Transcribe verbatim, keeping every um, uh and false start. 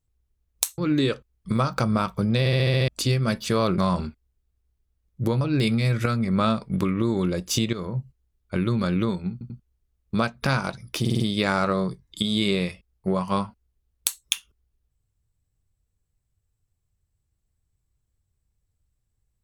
Olik ma ka makone tye macol ngom. Bongo olinge rangi ma bulu lacido, alum alum, matar ki yaro iye woko.